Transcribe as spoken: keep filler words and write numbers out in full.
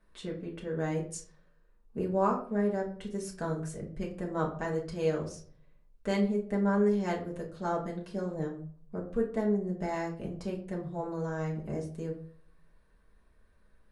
Jupiter writes, "We walk right up to the skunks and pick them up by the tails, then hit them on the head with a club and kill them, or put them in the bag and take them home alive as the